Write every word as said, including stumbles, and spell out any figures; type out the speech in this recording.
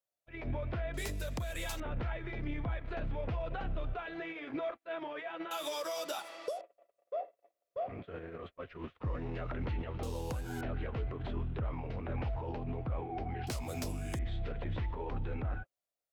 Потребі, тепер я на драйві, мій вайб це свобода, тотальний ігнор, це моя нагорода. Це розпачу в скронях, тремтіння в долонях. Я випив цю драму, немов холодну каву. Між нами нулі, стерті всі координати.